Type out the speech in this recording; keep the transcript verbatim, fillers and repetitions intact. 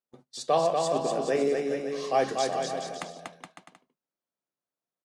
Starts with the Palladium hydroxide.